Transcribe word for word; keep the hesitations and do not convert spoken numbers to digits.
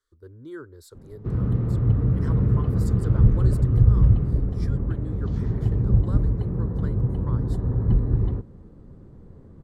the nearness of the end times, and how the prophecies about what is to come should renew your passion to lovingly proclaim Christ